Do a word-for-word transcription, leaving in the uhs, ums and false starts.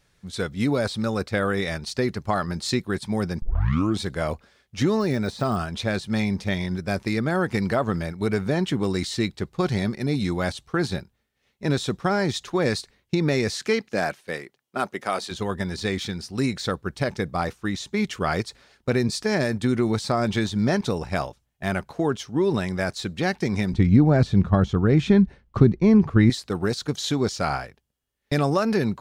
of U S military and State Department secrets more than years ago, Julian Assange has maintained that the American government would eventually seek to put him in a U S prison. In a surprise twist, he may escape that fate, not because his organization's leaks are protected by free speech rights, but instead due to Assange's mental health and a court's ruling that subjecting him to U S incarceration could increase the risk of suicide. In a London